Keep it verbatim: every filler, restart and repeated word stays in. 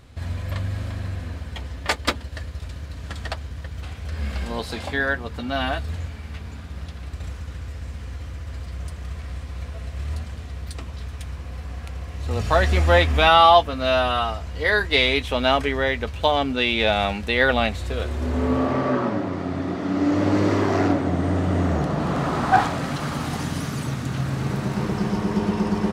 A little secured with the nut. So the parking brake valve and the air gauge will now be ready to plumb the, um, the air lines to it.